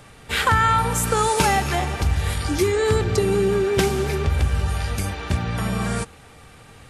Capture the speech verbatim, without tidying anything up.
How's the weather? You do.